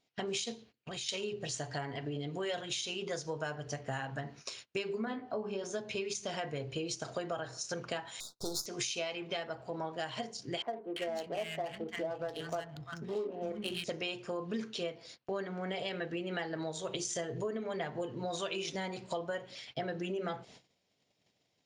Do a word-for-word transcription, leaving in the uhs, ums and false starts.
هەمیشە ڕیشەی پرسەکان ئەبینن بۆیە ڕیشەی دەست بۆ بابەتەکە بن بێگومان ئەو هێزە پێویستە هەبێ پێویستە خۆی بەڕێخستن بکە پێویستە وشیاری بدا بە کۆمەڵگا هەر لە هەر بێکەوە بلکێت بۆ نمونە ئێمە بینیمان لە مۆزوعی سەر بۆ نمونە بۆ مۆزوعی ژنانی کۆڵبەر ئێمە بینیمان